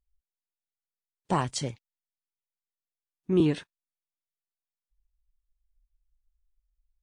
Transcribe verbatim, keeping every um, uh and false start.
Pace. Mir.